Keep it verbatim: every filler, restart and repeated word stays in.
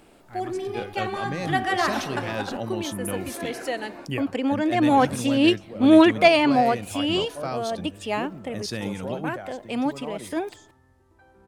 Cum e să pe scenă? În primul rând emoții, multe emoții, dicția trebuie schimbat, emoțiile sunt